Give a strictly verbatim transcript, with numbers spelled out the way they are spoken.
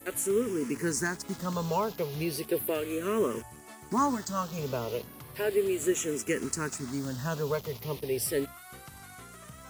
Absolutely, because that's become a mark of Music of Foggy Hollow. While we're talking about it, how do musicians get in touch with you, and how do record companies send